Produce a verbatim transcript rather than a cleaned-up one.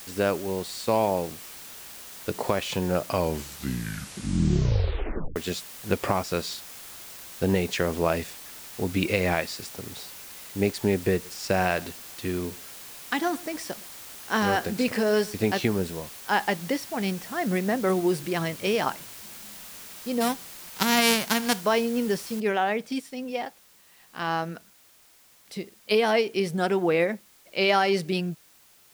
that will solve the question of the, or just the process, the nature of life, will be A I systems. It makes me a bit sad to... I don't think so. Uh, don't think because so. You think at, humans will? Uh, at this point in time, remember who was behind A I. You know, I, I'm not buying in the singularity thing yet. Um, to, A I is not aware. A I is being